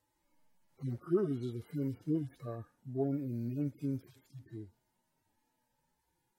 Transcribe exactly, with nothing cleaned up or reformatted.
Tom Cruise is a famous movie star born in nineteen sixty-two.